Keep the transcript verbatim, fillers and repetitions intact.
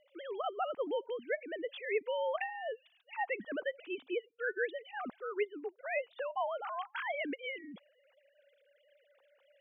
One of the locals recommend the Cherry Bowl as having some of the tastiest burgers in town for a reasonable price, so all in all, I am in.